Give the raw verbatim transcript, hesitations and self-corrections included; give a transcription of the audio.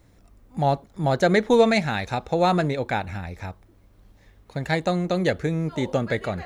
หมอหมอจะไม่พูดว่าไม่หายครับเพราะว่ามันมีโอกาสหายครับคนไข้ต้องต้องอย่าเพิ่งตีตนไปก่อน